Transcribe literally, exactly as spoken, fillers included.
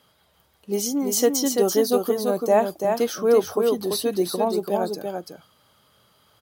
Les initiatives de réseaux communautaires ont échoué au profit de ceux des grands opérateurs.